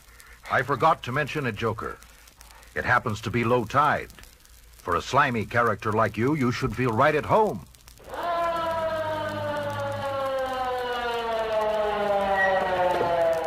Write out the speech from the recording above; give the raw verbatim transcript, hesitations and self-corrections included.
I forgot to mention it, Joker. It happens to be low tide. For a slimy character like you, you should feel right at home.